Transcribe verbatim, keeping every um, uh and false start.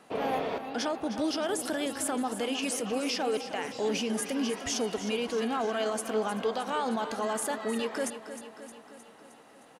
Жалпы бұл жарыс қырық екі салмақ дәрежесі бойынша өтті. Ол жеңістің жетпіс жылдық мерейтойына орайластырылған додаға Алматы қаласы он екі